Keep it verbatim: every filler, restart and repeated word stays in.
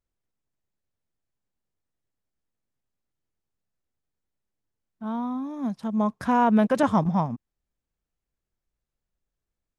อ๋อชอบมอคค่ามันก็จะหอมหอม